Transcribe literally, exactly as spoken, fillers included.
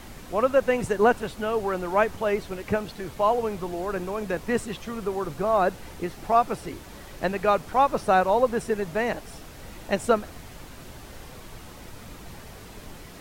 One of the things that lets us know we're in the right place when it comes to following the Lord and knowing that this is truly the Word of God is prophecy. And that God prophesied all of this in advance. And some